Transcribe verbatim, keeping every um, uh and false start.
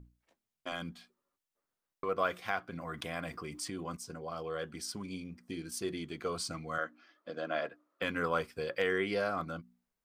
and it would like happen organically too once in a while, where I'd be swinging through the city to go somewhere, and then I'd enter like the area on the